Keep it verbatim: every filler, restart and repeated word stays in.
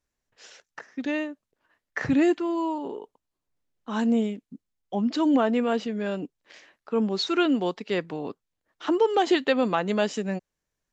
그래 그래도 아니 엄청 많이 마시면 그럼 뭐 술은 뭐 어떻게 뭐 한 번 마실 때만 많이 마시는